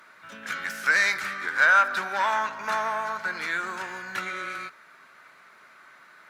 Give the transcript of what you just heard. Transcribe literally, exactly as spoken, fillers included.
And you think you have to want more than you need.